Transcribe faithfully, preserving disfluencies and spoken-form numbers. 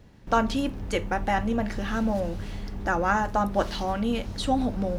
ตอนที่เจ็บแป๊บๆนี่มันคือห้าโมงแต่ว่าตอนปวดท้องนี่ช่วงหกโมง